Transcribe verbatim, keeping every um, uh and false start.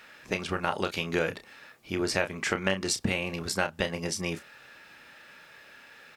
Things were not looking good. He was having tremendous pain. He was not bending his knee.